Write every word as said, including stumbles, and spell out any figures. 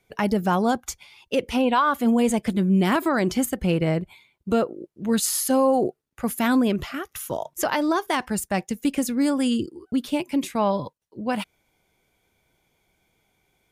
I developed, it paid off in ways I could have never anticipated, but were so profoundly impactful. So I love that perspective because really we can't control what